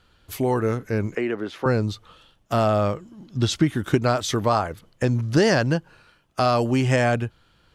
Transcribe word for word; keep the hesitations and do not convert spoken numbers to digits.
Florida and eight of his friends, uh, the speaker could not survive. And then uh, we had